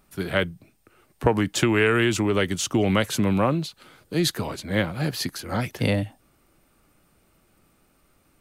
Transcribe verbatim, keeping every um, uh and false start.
that had probably two areas where they could score maximum runs. These guys now, they have six and eight. Yeah.